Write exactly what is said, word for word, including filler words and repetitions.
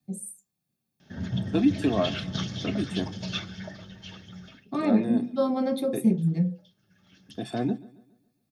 Tabii ki var. Tabii ki. Vay be! Yani, Mutlu olmana çok e sevindim. Efendim?